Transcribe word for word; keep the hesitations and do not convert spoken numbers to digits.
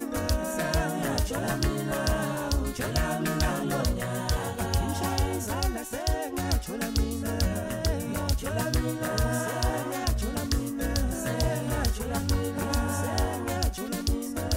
Chola mina, chola mina lonya. Imshayizana senga chola mina, chola mina, senga chola mina, senga chola mina, senga chola mina.